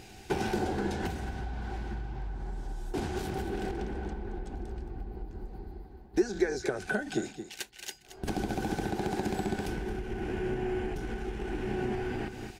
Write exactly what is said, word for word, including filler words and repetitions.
This guy's kind of cranky.